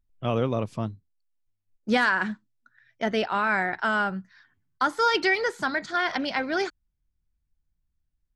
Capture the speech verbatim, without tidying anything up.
Oh, they're a lot of fun. Yeah. Yeah, they are. Um, also, like during the summertime, I mean, I really